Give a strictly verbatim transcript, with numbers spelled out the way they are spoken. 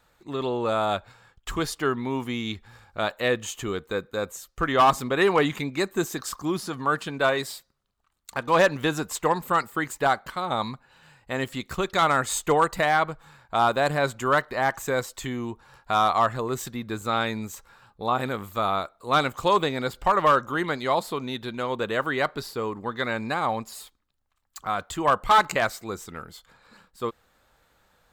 little uh, Twister movie uh, edge to it that that's pretty awesome. But anyway, you can get this exclusive merchandise. Uh, go ahead and visit stormfront freaks dot com, and if you click on our store tab, uh, that has direct access to uh, our Helicity Designs line of uh, line of clothing. And as part of our agreement, you also need to know that every episode we're going to announce uh, to our podcast listeners. So